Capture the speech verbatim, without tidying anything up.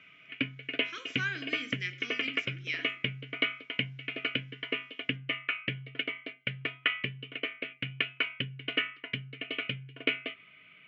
How far away is Nepal Link from here?